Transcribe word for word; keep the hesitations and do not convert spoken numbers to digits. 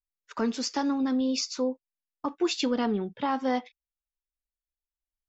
W końcu stanął na miejscu, opuścił ramię prawe